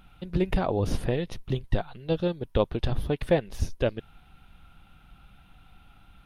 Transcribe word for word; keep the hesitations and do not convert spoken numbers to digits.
Wenn ein Blinker ausfällt, blinkt der andere mit doppelter Frequenz, damit